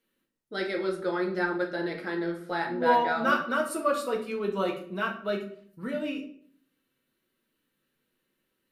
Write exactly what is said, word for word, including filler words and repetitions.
Like, it was going down, but then it kind of flattened back Well, out? not not so much like you would, like not like, really